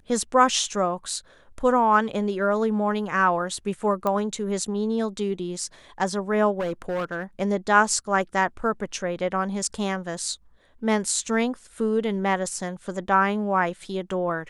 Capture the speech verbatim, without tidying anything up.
His brush strokes, put on in the early morning hours before going to his menial duties as a railway porter, in the dusk like that perpetrated on his canvas, meant strength, food, and medicine for the dying wife he adored.